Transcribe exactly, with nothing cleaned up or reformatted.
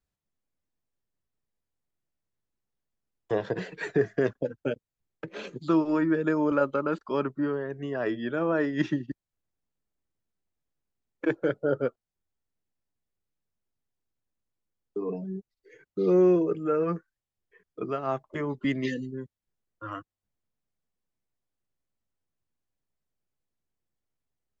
तो वही मैंने बोला था ना, स्कॉर्पियो है नहीं आएगी ना भाई। तो, तो मतलब मतलब आपके ओपिनियन में। हाँ